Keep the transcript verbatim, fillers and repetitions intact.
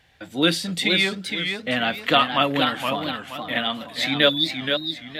I've listened to I've you, listened to you, and I've got and my winner fund, and I'm, so you know, you know, you know.